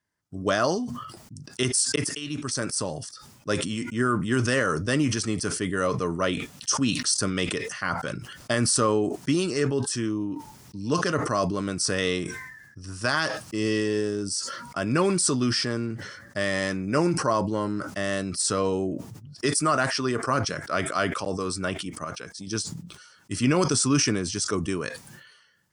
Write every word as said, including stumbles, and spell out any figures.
well, it's it's eighty percent solved. Like you, you're you're there. Then you just need to figure out the right tweaks to make it happen. And so being able to look at a problem and say, that is a known solution and known problem, and so it's not actually a project. I, I call those Nike projects. You just, if you know what the solution is, just go do it.